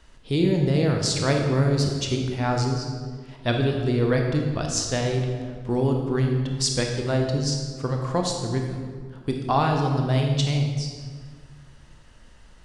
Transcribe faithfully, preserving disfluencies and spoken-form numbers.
Here and there are straight rows of cheap houses, evidently erected by staid, broad-brimmed speculators from across the river, with eyes on the main chance.